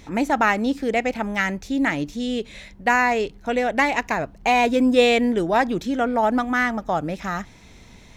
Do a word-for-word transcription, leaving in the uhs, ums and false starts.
ไม่สบายนี่คือได้ไปทำงานที่ไหนที่ได้เขาเรียกว่าได้อากาศแบบแอร์เย็นๆหรือว่าอยู่ที่ร้อนๆมากๆมาก่อนไหมคะ